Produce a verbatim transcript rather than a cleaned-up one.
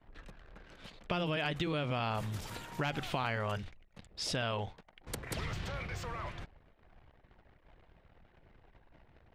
By the way, I do have um, rapid fire on, so... We must turn this around.